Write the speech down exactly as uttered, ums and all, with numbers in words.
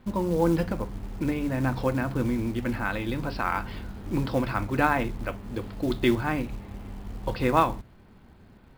ต้องกังวลถ้าเกิดแบบในในอนาคตนะเผื่อมึงมีปัญหาอะไรเรื่องภาษามึงโทรมาถามกูได้เดี๋ยวเดี๋ยวกูติวให้โอเคเปล่า